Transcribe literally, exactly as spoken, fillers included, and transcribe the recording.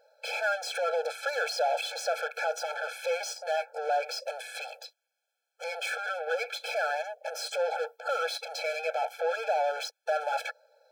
Karen struggled to free herself. She suffered cuts on her face, neck, legs, and feet. The intruder raped Karen and stole her purse containing about forty dollars, then left her.